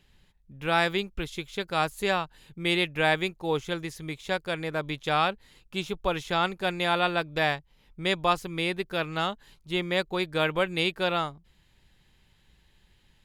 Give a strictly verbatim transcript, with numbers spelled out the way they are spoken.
Driving प्रशिक्षक आसेआ मेरे ड्राइविंग कौशल दी समीक्षा करने दा बिचार किश परेशान करने आह्‌ला लगदा ऐ। में बस्स मेद करनां जे में कोई गड़बड़ नेईं करां।